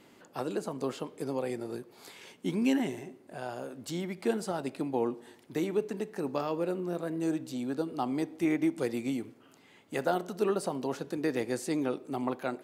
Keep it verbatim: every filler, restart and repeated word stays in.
അതിലെ സന്തോഷം എന്ന് പറയുന്നത് ഇങ്ങനെ ജീവിക്കാൻ സാധിക്കുമ്പോൾ ദൈവത്തിൻ്റെ കൃപാവരം നിറഞ്ഞൊരു ജീവിതം നമ്മെ തേടി വരികയും യഥാർത്ഥത്തിലുള്ള സന്തോഷത്തിൻ്റെ രഹസ്യങ്ങൾ നമ്മൾ